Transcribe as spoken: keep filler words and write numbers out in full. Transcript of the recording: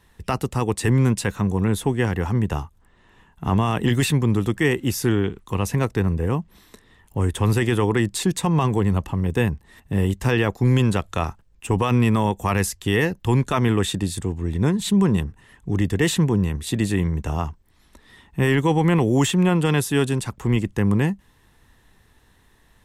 따뜻하고 재밌는 책 한 권을 소개하려 합니다. 아마 읽으신 분들도 꽤 있을 거라 생각되는데요. 전 세계적으로 이 칠천만 권이나 판매된 이탈리아 국민 작가 조반니노 과레스키의 돈 까밀로 시리즈로 불리는 신부님, 우리들의 신부님 시리즈입니다. 읽어보면 오십 년 전에 쓰여진 작품이기 때문에